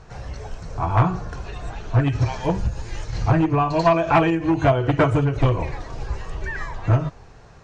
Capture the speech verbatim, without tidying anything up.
Aha, ani v pravom, ani v ľavom, ale, ale je v rukave. Pýtam sa, že v ktorom.